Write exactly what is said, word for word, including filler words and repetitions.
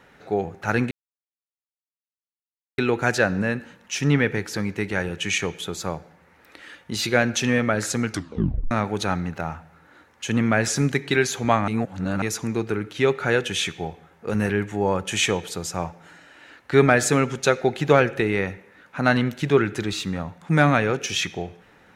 다른 길로 가지 않는 주님의 백성이 되게 하여 주시옵소서. 이 시간 주님의 말씀을 듣고자 합니다. 주님 말씀 듣기를 소망하는 성도들을 기억하여 주시고 은혜를 부어 주시옵소서. 그 말씀을 붙잡고 기도할 때에 하나님 기도를 들으시며 훈명하여 주시고